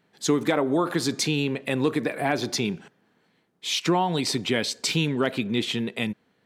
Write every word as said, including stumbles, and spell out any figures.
So we've got to work as a team and look at that as a team. Strongly suggest team recognition and